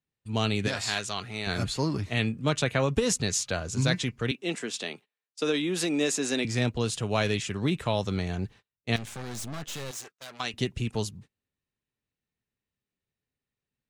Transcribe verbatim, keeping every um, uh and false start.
money that yes. it has on hand. Absolutely. And much like how a business does. It's mm-hmm. actually pretty interesting. So they're using this as an example as to why they should recall the man. And for as much as that might get people's